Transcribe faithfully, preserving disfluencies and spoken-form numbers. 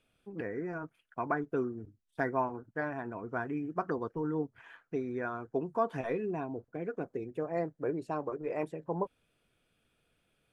để ờ, họ bay từ Sài Gòn ra Hà Nội và đi bắt đầu vào tour luôn. Thì ờ, cũng có thể là một cái rất là tiện cho em, bởi vì sao, bởi vì em sẽ không mất